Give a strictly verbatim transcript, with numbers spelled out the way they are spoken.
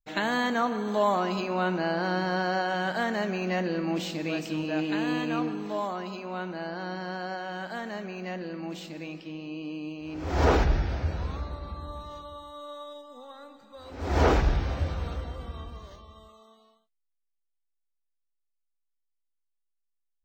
سبحان الله وما أنا من المشركين سبحان الله وما أنا من المشركين.